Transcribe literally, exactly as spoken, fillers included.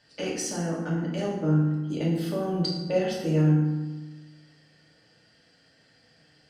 Exile in Elba, he informed Berthier